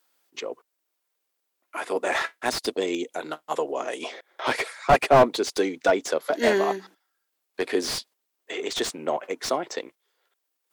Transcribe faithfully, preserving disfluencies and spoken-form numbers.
job. I thought there has to be another way. I, I can't just do data forever mm. because it's just not exciting.